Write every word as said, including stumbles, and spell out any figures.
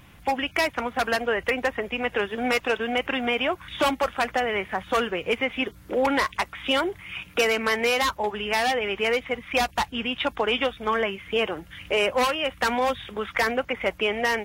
pública, estamos hablando de treinta centímetros, de un metro, de un metro y medio, son por falta de desasolve, es decir, una acción que de manera obligada debería de ser CIAPA, y dicho por ellos no la hicieron. Eh, hoy estamos buscando que se atiendan